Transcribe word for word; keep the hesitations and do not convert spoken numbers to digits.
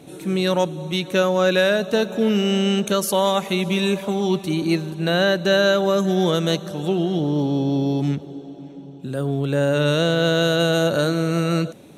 بِإِذْنِ رَبِّكَ وَلَا تَكُنْ كَصَاحِبِ الْحُوتِ إِذْ نَادَى وَهُوَ مَكْظُومٌ لَوْلَا أَن